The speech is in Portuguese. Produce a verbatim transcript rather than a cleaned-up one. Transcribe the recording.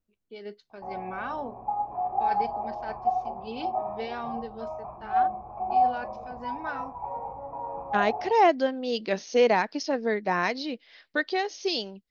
queira te fazer mal, pode começar a te seguir, ver aonde você tá e ir lá te fazer mal. Ai, credo, amiga, será que isso é verdade? Porque assim.